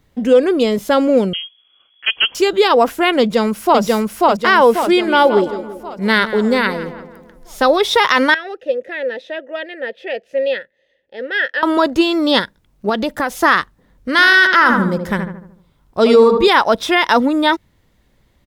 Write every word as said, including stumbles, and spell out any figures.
aduonu mmiɛnsa mu no. Tie bi a wɔfrɛ no John Foss, John Foss, a ofiri Norway, na onyae. Sa wo hwɛ anaa wo kenkan na hwɛgro ne na kyerɛtene a, ɛma amodin ni a wɔde kasa na ahomeka. Oyo obi a ɔkyerɛ ahonya